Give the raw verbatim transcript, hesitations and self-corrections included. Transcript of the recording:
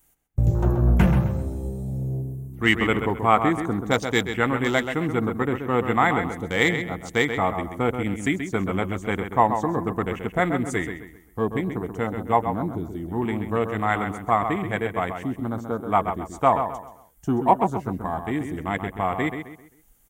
Three political parties contested general elections in the British Virgin Islands today. At stake are the thirteen seats in the Legislative Council of the British Dependency. Hoping to return to government is the ruling Virgin Islands Party, headed by Chief Minister Labadie Stowell. Two opposition parties, the United Party